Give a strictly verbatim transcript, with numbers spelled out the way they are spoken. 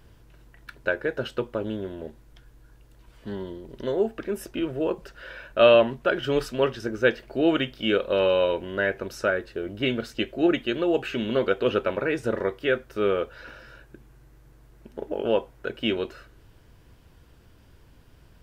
Так, это что по минимуму. Ну, в принципе, вот. Также вы сможете заказать коврики на этом сайте, геймерские коврики. Ну, в общем, много тоже там Razer, Rocket. Вот такие вот